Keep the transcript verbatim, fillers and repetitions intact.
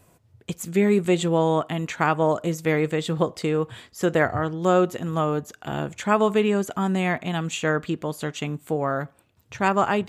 it's very visual, and travel is very visual too. So there are loads and loads of travel videos on there, and I'm sure people searching for travel